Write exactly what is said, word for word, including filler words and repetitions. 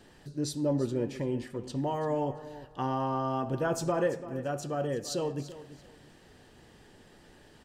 This number is going to change for tomorrow, uh, but that's about it. That's about it. So the